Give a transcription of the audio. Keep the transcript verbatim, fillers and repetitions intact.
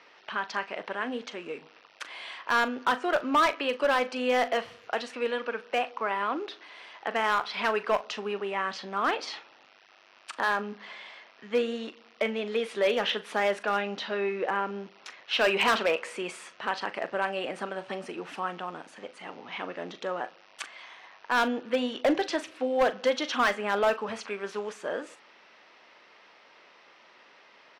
pātaka iparangi to you. Um, I thought it might be a good idea if I just give you a little bit of background about how we got to where we are tonight. Um, the and then Leslie, I should say, is going to um, show you how to access Pātaka Iparangi and some of the things that you'll find on it. So that's how, how we're going to do it. Um, the impetus for digitising our local history resources